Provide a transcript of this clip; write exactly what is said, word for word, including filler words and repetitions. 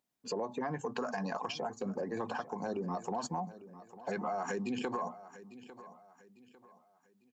اتصالات يعني، فقلت لا يعني اخش احسن باجهزه وتحكم آلي مع في مصنع هيبقى هيديني خبره.